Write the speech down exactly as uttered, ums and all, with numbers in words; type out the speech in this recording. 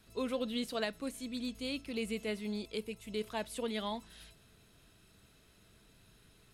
Aujourd'hui, sur la possibilité que les États-Unis effectuent des frappes sur l'Iran,